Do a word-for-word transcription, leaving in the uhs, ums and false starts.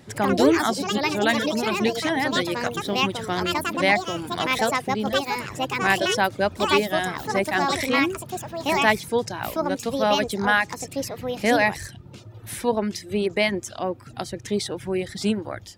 het kan doen, als het, zolang het niet als luxe, hè, dat je kan, soms moet je gewoon werken om ook geld te verdienen. Maar dat zou ik wel proberen, zeker aan het begin, een tijdje vol te houden. Omdat toch wel wat je maakt heel erg vormt wie je bent, ook als actrice of hoe je gezien wordt.